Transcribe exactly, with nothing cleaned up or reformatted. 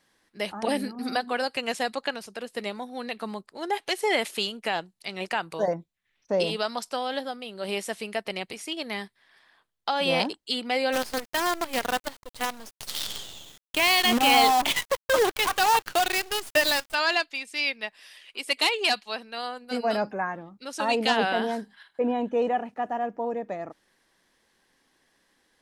Ay, Después me no. acuerdo que en esa época nosotros teníamos una, como una especie de finca en el Sí, campo. Y sí, íbamos todos los domingos y esa finca tenía piscina. Oye, ¿ya? y medio lo soltábamos y al rato escuchábamos. ¿Qué era que él? No. Que estaba corriendo se lanzaba a la piscina y se caía, pues no, no, Sí, no, bueno, claro. no se Ay, no, y ubicaba. tenían, tenían que ir a rescatar al pobre perro.